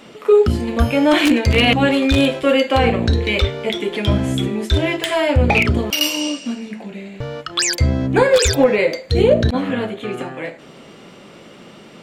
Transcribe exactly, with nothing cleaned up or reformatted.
空気に負けないので、代わりにストレートアイロンでやっていきます。でもストレートアイロンだと多分、何これ何これえマフラーできるじゃんこれ。